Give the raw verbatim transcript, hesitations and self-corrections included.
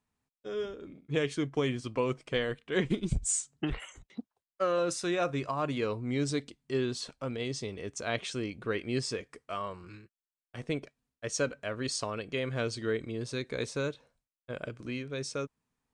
Uh, he actually plays both characters. uh, so yeah, the audio music is amazing. It's actually great music. Um, I think I said every Sonic game has great music. I said, I believe I said.